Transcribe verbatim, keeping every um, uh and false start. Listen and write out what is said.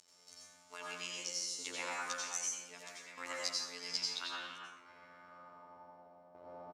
When we need to do advertising, you have to remember that it's really tough time.